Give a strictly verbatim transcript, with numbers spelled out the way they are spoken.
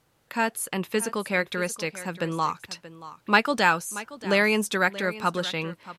Cuts and physical characteristics have been locked. Michael Dowse, Larian's director of publishing,